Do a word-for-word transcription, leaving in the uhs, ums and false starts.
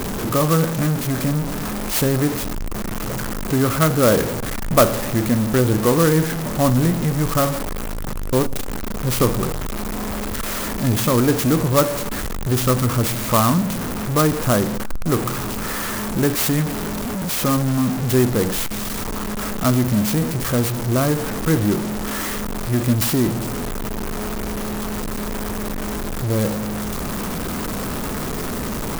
cover and you can save it to your hard drive. But you can press recover if only if you have bought the software. And so let's look what the software has found by type. Look, let's see some JPEGs. As you can see, it has live preview. You can see the